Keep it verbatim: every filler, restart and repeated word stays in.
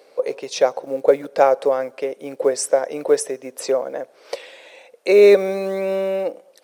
e che ci ha comunque aiutato anche in questa, in questa edizione. E,